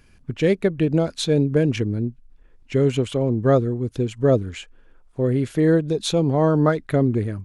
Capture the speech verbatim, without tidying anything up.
But Jacob did not send Benjamin, Joseph's own brother, with his brothers, for he feared that some harm might come to him.